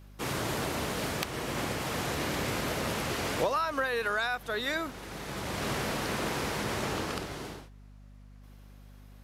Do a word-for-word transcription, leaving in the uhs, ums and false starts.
Well, I'm ready to raft, are you?